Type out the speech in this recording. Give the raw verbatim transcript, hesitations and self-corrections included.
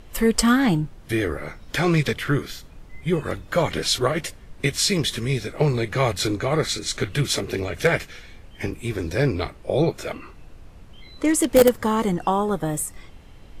Through time. Vera, tell me the truth. You're a goddess, right? It seems to me that only gods and goddesses could do something like that, and even then not all of them. There's a bit of God in all of us.